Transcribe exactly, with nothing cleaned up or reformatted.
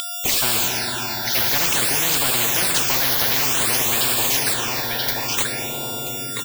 encara que algunes varietats poden tenir un color més fosc.